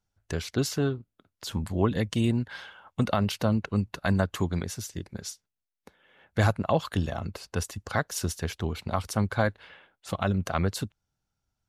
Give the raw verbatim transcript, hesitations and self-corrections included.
der Schlüssel zum Wohlergehen und Anstand und ein naturgemäßes Leben ist. Wir hatten auch gelernt, dass die Praxis der stoischen Achtsamkeit vor allem damit zu